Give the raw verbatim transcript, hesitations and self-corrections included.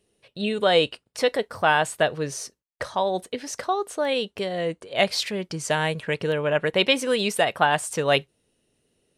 you like took a class that was called it was called like uh, extra design curricular or whatever. They basically used that class to like